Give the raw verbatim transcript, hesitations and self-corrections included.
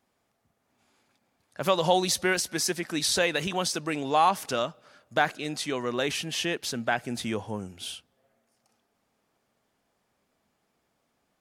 I felt the Holy Spirit specifically say that he wants to bring laughter back into your relationships and back into your homes.